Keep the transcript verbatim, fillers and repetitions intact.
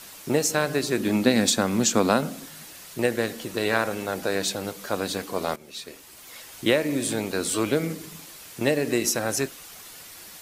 Ne sadece dünde yaşanmış olan, ne belki de yarınlarda yaşanıp kalacak olan bir şey. Yeryüzünde zulüm neredeyse Hazreti